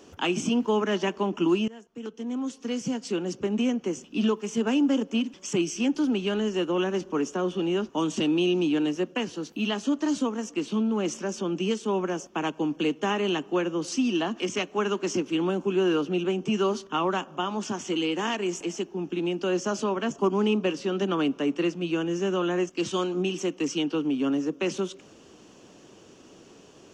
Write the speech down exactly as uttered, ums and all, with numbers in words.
Hay cinco obras ya concluidas, pero tenemos trece acciones pendientes. Y lo que se va a invertir, seiscientos millones de dólares por Estados Unidos, once mil millones de pesos. Y las otras obras que son nuestras son diez obras para completar el acuerdo SILA, ese acuerdo que se firmó en julio de dos mil veintidós. Ahora vamos a acelerar ese cumplimiento de esas obras con una inversión de noventa y tres millones de dólares, que son mil setecientos millones de pesos.